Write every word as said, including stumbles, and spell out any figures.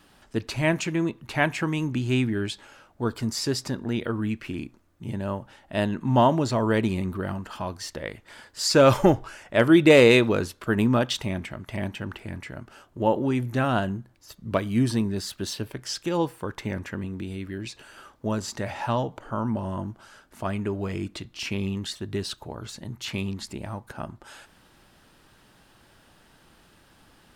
The tantrum, tantruming behaviors were consistently a repeat, you know, and Mom was already in Groundhog's Day. So every day was pretty much tantrum, tantrum, tantrum. What we've done by using this specific skill for tantruming behaviors was to help her mom find a way to change the discourse and change the outcome.